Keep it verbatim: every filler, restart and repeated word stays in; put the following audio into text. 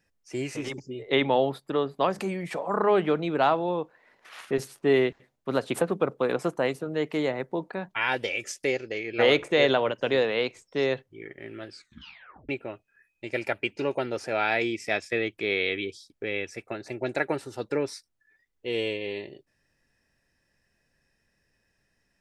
Sí, sí, sí, sí. Hay monstruos. No, es que hay un chorro, Johnny Bravo. Este, pues las chicas superpoderosas también son de aquella época. Ah, Dexter. De Dexter, el laboratorio de Dexter. El más único. Y que el capítulo cuando se va y se hace de que eh, se, con, se encuentra con sus otros... Eh,